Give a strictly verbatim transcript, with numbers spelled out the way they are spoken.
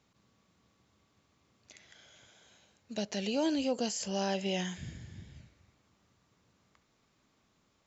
батальон югославия